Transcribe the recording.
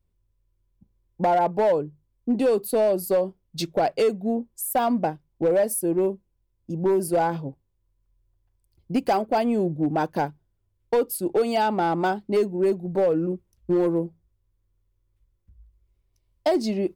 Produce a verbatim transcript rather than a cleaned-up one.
gbara bọọlụ, ndị otu ọzọ jikwa egwu samba were soro igbe ozu ahụ dịka nkwanye ùgwù maka otu onye ama ama n'egwuregwu bọọlụ nwụrụ. E jiri